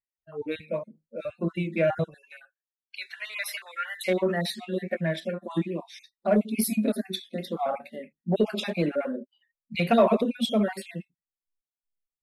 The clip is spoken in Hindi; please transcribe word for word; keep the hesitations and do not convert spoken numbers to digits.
हो गई, कुलदीप यादव हो गया, कितने ऐसे बॉलर हैं चाहे वो नेशनल इंटरनेशनल कोई भी हो, हर किसी को छक्के छुड़ा रखे हैं, बहुत अच्छा खेल रहा है। देखा होगा तुमने उसका मैच?